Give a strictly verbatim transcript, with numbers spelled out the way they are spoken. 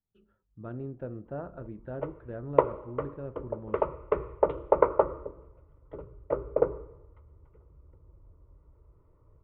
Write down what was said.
Van intentar evitar-ho creant la República de Formosa.